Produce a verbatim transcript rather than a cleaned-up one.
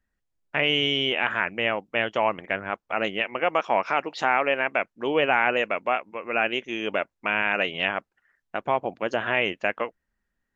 ให้อาหารแมวแมวจรเหมือนกันครับอะไรเงี้ยมันก็มาขอข้าวทุกเช้าเลยนะแบบรู้เวลาเลยแบบว่าเวลานี้คือแบบมาอะไรอย่างเงี้ยครับแล้วพ่อผมก็จะให้แต่ก็